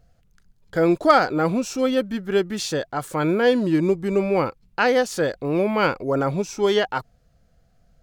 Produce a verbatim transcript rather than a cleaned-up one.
Kanko a n'ahosuo yɛ bibire bi hyɛ afannan mmienu binom a ayɛ sɛ nwoma a wɔn ahosuo yɛ ak